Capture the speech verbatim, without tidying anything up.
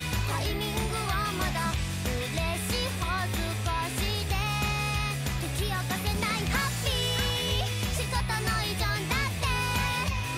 タイミングはまだ嬉しい恥ずかしいで解き明かせないハッピー仕方ないじゃんだって